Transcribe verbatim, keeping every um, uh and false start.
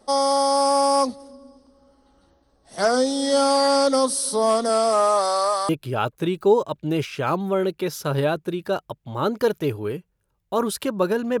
एक यात्री को अपने श्याम वर्ण के सहयात्री का अपमान करते हुए और उसके बगल में